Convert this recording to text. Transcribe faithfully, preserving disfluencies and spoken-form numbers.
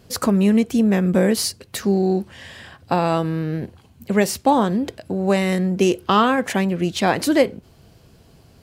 community members to um, respond when they are trying to reach out, so that